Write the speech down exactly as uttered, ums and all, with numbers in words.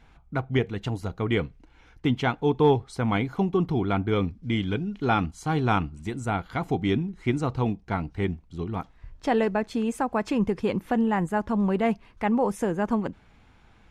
đặc biệt là trong giờ cao điểm. Tình trạng ô tô, xe máy không tuân thủ làn đường, đi lấn làn, sai làn diễn ra khá phổ biến, khiến giao thông càng thêm rối loạn. Trả lời báo chí sau quá trình thực hiện phân làn giao thông mới đây, cán bộ Sở Giao thông Vận